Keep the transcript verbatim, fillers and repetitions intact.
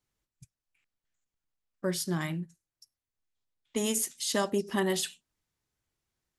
Verse nine. These shall be punished